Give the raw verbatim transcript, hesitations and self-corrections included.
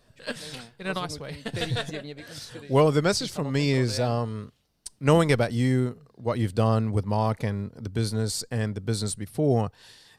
in a nice way. Well, the message from me is um, knowing about you, what you've done with Mark and the business and the business before,